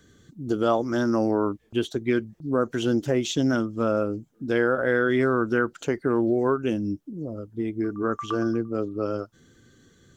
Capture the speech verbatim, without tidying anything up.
development or just a good representation of uh, their area or their particular ward, and uh, be a good representative of uh,